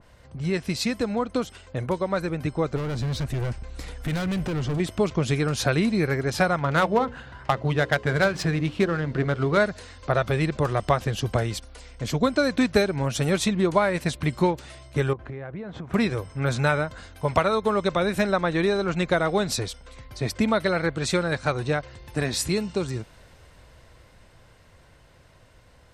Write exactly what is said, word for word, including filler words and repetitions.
diecisiete muertos en poco más de veinticuatro horas en esa ciudad. Finalmente los obispos consiguieron salir y regresar a Managua, a cuya catedral se dirigieron en primer lugar para pedir por la paz en su país. En su cuenta de Twitter, Monseñor Silvio Báez explicó que lo que habían sufrido no es nada comparado con lo que padecen la mayoría de los nicaragüenses. Se estima que la represión ha dejado ya trescientos diez